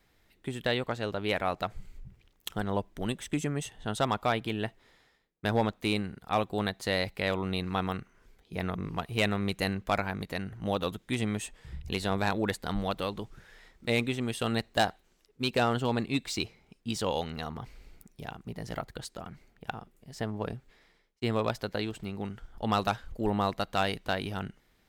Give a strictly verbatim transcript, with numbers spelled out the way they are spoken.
Kysytään jokaiselta vieraalta aina loppuun yksi kysymys. Se on sama kaikille. Me huomattiin alkuun, että se ehkä ei ollut niin maailman hienommiten, parhaimmiten muotoiltu kysymys. Eli se on vähän uudestaan muotoiltu. Meidän kysymys on, että mikä on Suomen yksi iso ongelma ja miten se ratkaistaan. Ja sen voi, siihen voi vastata just niin kuin omalta kulmalta tai, tai ihan